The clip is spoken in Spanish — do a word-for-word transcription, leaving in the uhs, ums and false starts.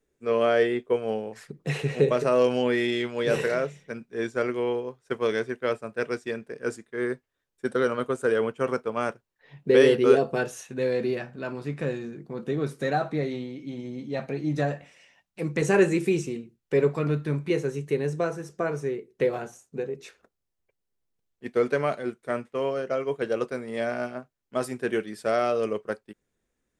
No hay como un pasado muy, muy atrás. en- Es algo, se podría decir que bastante reciente, así que siento que no me costaría mucho retomar. Ve, y to- Debería, parce, debería. La música es, como te digo, es terapia y, y, y, apre- y ya empezar es difícil, pero cuando tú empiezas y tienes bases, parce, te vas derecho. y todo el tema, el canto era algo que ya lo tenía más interiorizado, lo practicaba.